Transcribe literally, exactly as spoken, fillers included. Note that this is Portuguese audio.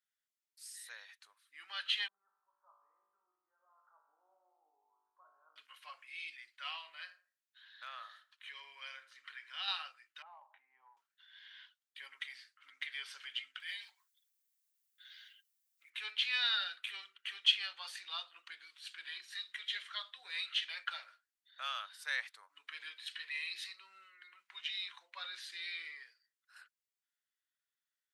Certo. E uma tia minha ficou sabendo e ela acabou espalhando pra família e tal, né? Ah. Que eu era desempregado e tal, que eu, que eu não, quis, não queria saber de emprego. E que eu tinha, que eu, que eu tinha vacilado no período de experiência, sendo que eu tinha ficado doente, né, cara? Ah, certo. No período de experiência e não, não pude comparecer